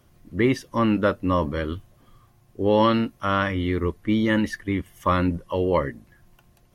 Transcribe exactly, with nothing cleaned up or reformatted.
based on that novel, won a European Script Fund Award.